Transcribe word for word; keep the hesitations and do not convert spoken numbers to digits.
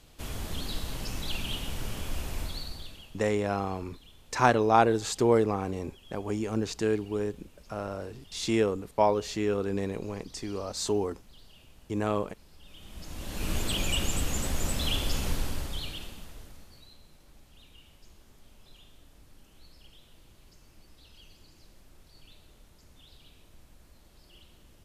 They um, tied a lot of the storyline in. That way you understood with uh, Shield, the fall of Shield, and then it went to uh, Sword. You know.